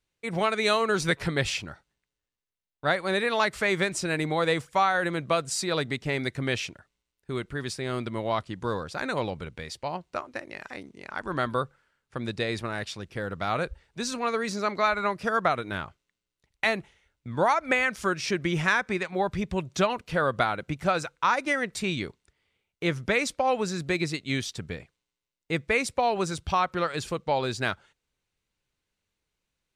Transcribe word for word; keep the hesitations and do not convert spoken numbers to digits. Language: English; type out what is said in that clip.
one of the owners the commissioner, right? When they didn't like Fay Vincent anymore, they fired him and Bud Selig became the commissioner, who had previously owned the Milwaukee Brewers. I know a little bit of baseball. Don't, yeah, I, yeah, I remember from the days when I actually cared about it. This is one of the reasons I'm glad I don't care about it now. And Rob Manfred should be happy that more people don't care about it, because I guarantee you, if baseball was as big as it used to be, if baseball was as popular as football is now,